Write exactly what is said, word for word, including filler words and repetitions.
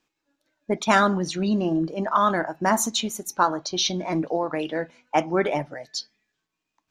The town was renamed in honor of Massachusetts politician and orator Edward Everett.